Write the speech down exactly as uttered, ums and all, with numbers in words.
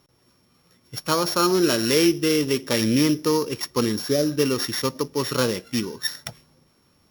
Está basado en la ley de decaimiento exponencial de los isótopos radiactivos.